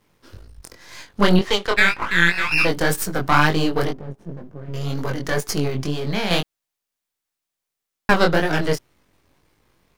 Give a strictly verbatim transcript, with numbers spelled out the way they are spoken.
When you think about what it does to the body, what it does to the brain, what it does to your D N A, have a better understanding